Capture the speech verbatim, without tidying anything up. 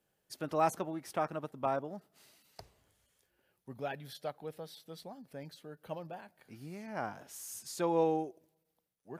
We spent the last couple weeks talking about the Bible. We're glad you've stuck with us this long. Thanks for coming back. Yes. So we're